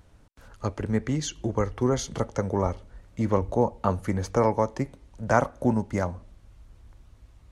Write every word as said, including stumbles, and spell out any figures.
Al primer pis obertures rectangular i balcó amb finestral gòtic d'arc conopial.